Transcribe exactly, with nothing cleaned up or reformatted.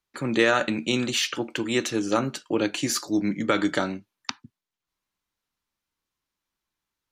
Sekundär in ähnlich strukturierte Sand- oder Kiesgruben übergegangen.